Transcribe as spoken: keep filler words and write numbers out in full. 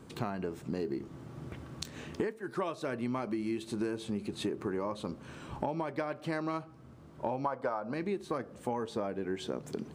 kind of, maybe. If you're cross-eyed, you might be used to this, and you can see it pretty awesome. Oh my God, camera. Oh my God. Maybe it's like far-sighted or something.